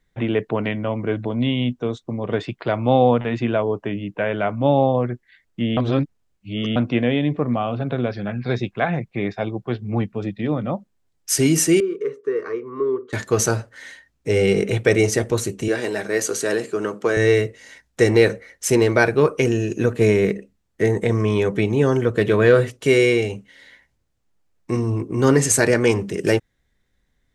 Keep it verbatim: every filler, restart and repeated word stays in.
y le ponen nombres bonitos como Reciclamores y la botellita del amor y Ujú. Samsung y mantiene bien informados en relación al reciclaje, que es algo pues muy positivo, ¿no? Sí, sí, este, hay muchas cosas, eh, experiencias positivas en las redes sociales que uno puede tener. Sin embargo, el, lo que, en, en mi opinión, lo que yo veo es que mm, no necesariamente.